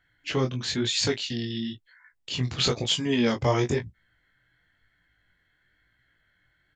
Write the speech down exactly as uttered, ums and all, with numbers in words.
Tu vois, donc c'est aussi ça qui, qui me pousse à continuer et à pas arrêter.